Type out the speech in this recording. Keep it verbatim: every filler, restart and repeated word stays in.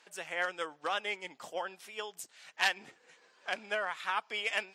of hair and they're running in cornfields and and they're happy and